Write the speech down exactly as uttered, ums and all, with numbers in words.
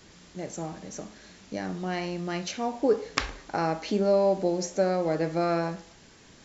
that's all that's all ya my my childhood uh pillow bolster whatever